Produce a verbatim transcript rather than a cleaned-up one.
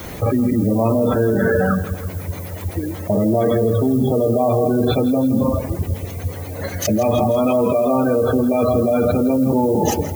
की जमानत है और अल्लाह के रसूल सल्लल्लाहु अलैहि वसल्लम अल्लाह सुब्हानहू व तआला ने रसूलुल्लाह सल्लल्लाहु अलैहि वसल्लम को